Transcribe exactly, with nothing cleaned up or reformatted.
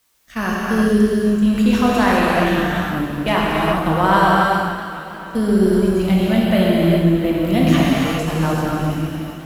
ค่ะคือจริงๆพี่เข้าใจปัญหาของทุกอย่างเนาะแต่ว่าคือจริงๆอันนี้มันเป็นเป็นเงื่อนไขของบริษัทเราจริงๆ